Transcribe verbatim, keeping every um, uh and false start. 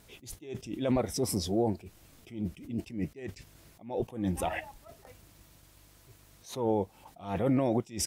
i-state ilama resources wonke to intimidate ama opponents ayo. So I don't know ukuthi